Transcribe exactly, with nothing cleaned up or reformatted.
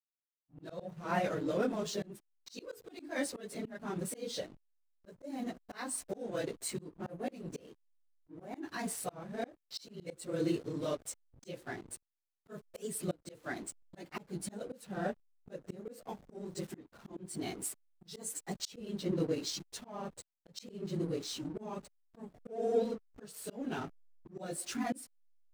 no high or low emotions. She was putting curse words in her conversation. But then fast forward to my wedding date. When I saw her, she literally looked different. Her face looked different. Like, I could tell it was her, but there was a whole different countenance. Just a change in the way she talked, a change in the way she walked. Her whole persona was transformed.